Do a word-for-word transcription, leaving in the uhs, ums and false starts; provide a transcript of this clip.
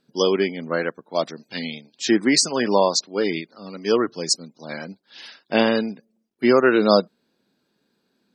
bloating and right upper quadrant pain. She had recently lost weight on a meal replacement plan, and we ordered an